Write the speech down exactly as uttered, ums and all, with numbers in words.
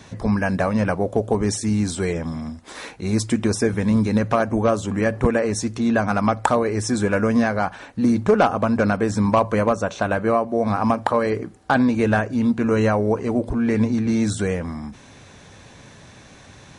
Phumla ndawonye labokhokho besizwe. I-Studio seven ingene phakathi kukaZulu yathola esithi ilanga lamaqhawe esizwe lalonyaka lithola abantwana beZimbabwe abazahlala bewabonga amaqhawe anikela impilo yawo ekukhululeni ilizwe.